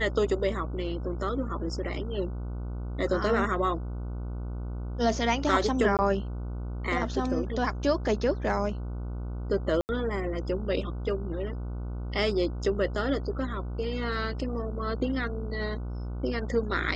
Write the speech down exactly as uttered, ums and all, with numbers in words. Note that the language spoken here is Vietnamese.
Là tôi chuẩn bị học nè, tuần tới tôi học là sơ đoán nha. Là tuần tới Ờ. bạn học không? Là sơ đoán tôi Coi học với xong chung. rồi. Tôi À, học tôi xong, tưởng tôi học trước kỳ trước rồi. tôi tưởng đó là là chuẩn bị học chung nữa đó. Ê, vậy chuẩn bị tới là tôi có học cái à, cái môn à, tiếng Anh à, tiếng Anh thương mại